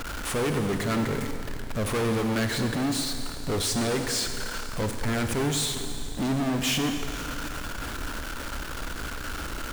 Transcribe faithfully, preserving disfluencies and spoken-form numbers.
afraid of the country, afraid of Mexicans, of snakes, of panthers, even of sheep.